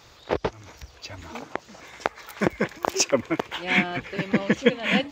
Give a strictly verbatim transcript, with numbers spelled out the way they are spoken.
Jamah. Jamah. Ya, tu memang sudah